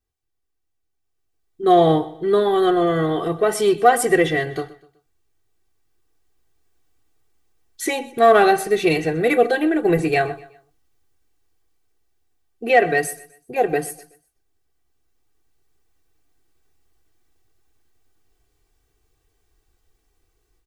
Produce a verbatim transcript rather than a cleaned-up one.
No, no, no, no, no, no, quasi, quasi trecento. Sì, no, una classe cinese, non mi ricordo nemmeno come si chiama. Gearbest, Gearbest.